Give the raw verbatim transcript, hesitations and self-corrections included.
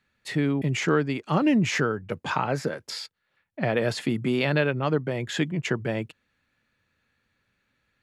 to ensure the uninsured deposits at S V B and at another bank, Signature Bank,